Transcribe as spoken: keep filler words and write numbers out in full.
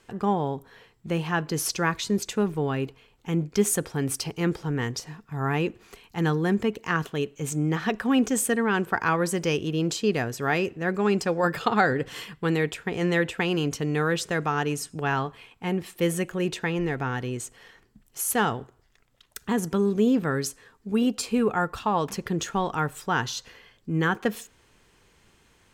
goal, they have distractions to avoid and disciplines to implement, all right? An Olympic athlete is not going to sit around for hours a day eating Cheetos, right? They're going to work hard when they're tra- in their training to nourish their bodies well and physically train their bodies. So, as believers, we too are called to control our flesh, not the